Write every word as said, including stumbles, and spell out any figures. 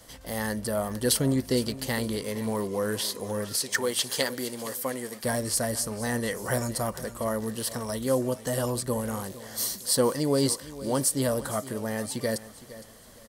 And um, just when you think it can't get any more worse, or the situation can't be any more funnier, the guy decides to land it right on top of the car. We're just kind of like, yo, what the hell is going on? So anyways, once the helicopter lands, you guys